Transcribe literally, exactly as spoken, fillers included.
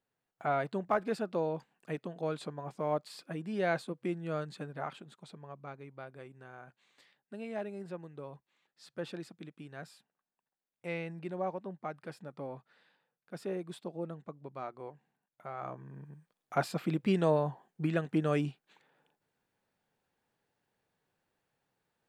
Uh, itong podcast na to ay tungkol sa mga thoughts, ideas, opinions, and reactions ko sa mga bagay-bagay na nangyayari ngayon sa mundo, especially sa Pilipinas. And ginawa ko tong podcast na to kasi gusto ko ng pagbabago. Um, as a Filipino, bilang Pinoy,